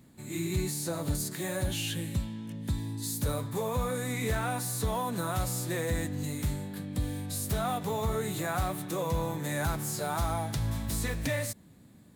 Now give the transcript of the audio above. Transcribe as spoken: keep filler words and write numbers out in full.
Иисус воскресший, с тобой я сонаследник, с тобой я в доме Отца. Все песни